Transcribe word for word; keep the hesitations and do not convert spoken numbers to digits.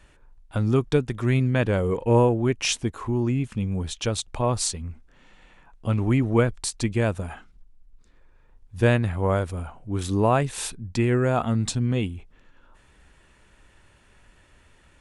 and looked at the green meadow o'er which the cool evening was just passing, and we wept together. Then, however, was life dearer unto me,